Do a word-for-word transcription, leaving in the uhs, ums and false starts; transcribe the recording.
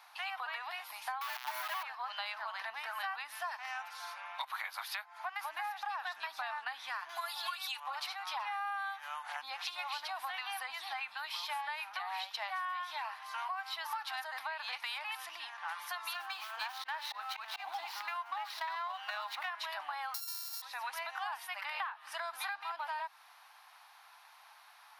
і подивитись на його тремтеливий зад. Обхезався? Вони, вони справжні, певна я. Мої, Мої почуття. Якщо, Якщо вони взаємні, знайду щастя я. Хочу, Хочу затвердити як слід сумісність наших почуттів шлюбних не обручками. Ще восьмикласники. Так, зробімо так.